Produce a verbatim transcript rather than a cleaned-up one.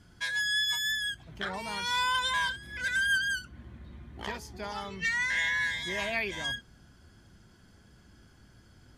Okay, hold on. Just, um, yeah, there you go.